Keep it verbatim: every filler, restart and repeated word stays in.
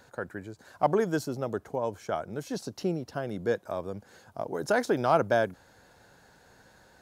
cartridges. I believe this is number twelve shot, and there's just a teeny tiny bit of them, uh, where it's actually not a bad